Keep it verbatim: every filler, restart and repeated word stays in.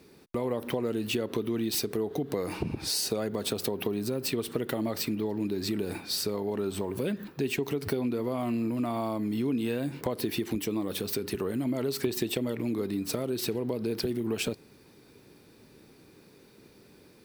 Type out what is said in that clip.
La ora actuală, Regia Pădurii se preocupă să aibă această autorizație. Eu sper că la maxim două luni de zile să o rezolve. Deci eu cred că undeva în luna iunie poate fi funcțională această tirolenă, mai ales că este cea mai lungă din țară. Este vorba de trei virgulă șase